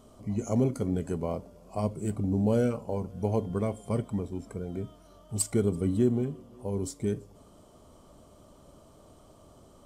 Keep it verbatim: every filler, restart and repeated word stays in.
ये अमल करने के बाद आप एक नुमाया और बहुत बड़ा फ़र्क महसूस करेंगे उसके रवैये में और उसके